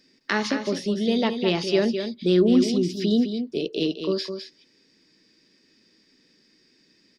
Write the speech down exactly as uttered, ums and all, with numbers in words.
hace posible la creación de un sinfín de ecos